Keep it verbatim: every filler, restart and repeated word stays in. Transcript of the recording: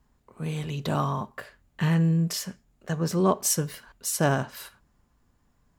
really dark, and there was lots of surf.